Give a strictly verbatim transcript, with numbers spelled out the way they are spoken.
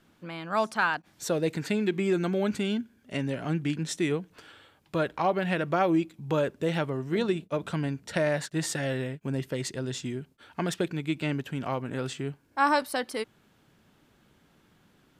Man, roll Tide. So they continue to be the number one team, and they're unbeaten still. But Auburn had a bye week, but they have a really upcoming task this Saturday when they face L S U. I'm expecting a good game between Auburn and L S U. I hope so, too.